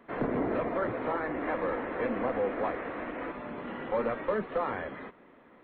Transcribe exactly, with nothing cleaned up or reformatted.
The first time ever in level flight. For the first time,